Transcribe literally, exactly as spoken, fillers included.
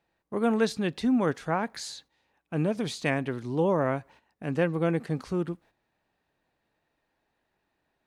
We're going to listen to two more tracks, another standard, Laura, and then we're going to conclude